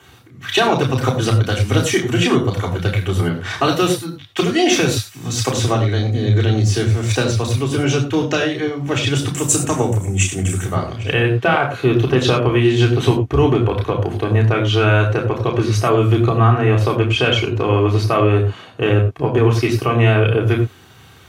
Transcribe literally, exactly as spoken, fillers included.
Chciałem o te podkopy zapytać. Wróci, wróciły podkopy, tak jak rozumiem. Ale to jest trudniejsze sforsowanie granicy w ten sposób. Rozumiem, że tutaj właściwie stuprocentowo powinniście mieć wykrywalność. E, tak, tutaj trzeba powiedzieć, że to są próby podkopów. To nie tak, że te podkopy zostały wykonane i osoby przeszły. To zostały e, po białoruskiej stronie wy